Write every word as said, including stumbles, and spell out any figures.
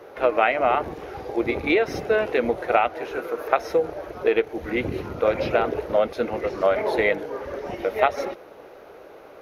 Weimar, wo die erste demokratische Verfassung der Republik Deutschland neunzehnhundertneunzehn verfasst